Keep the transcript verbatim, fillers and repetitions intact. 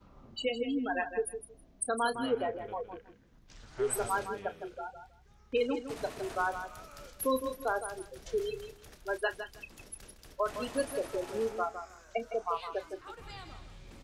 शहरी मराकज़, समाजी इदारे मौजूद हैं। समाजी तकरीबात, खेलों की तकरीबात, और दीगर सरगर्मियों का एहतमाम कर सकते हैं।